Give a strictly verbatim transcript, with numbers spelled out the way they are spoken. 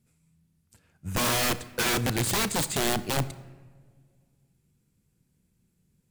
that uh, the DeSantis team